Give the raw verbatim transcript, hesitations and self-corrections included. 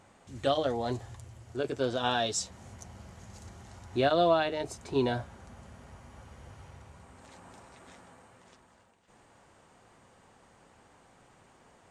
duller one. Look at those eyes. Yellow-eyed Ensatina.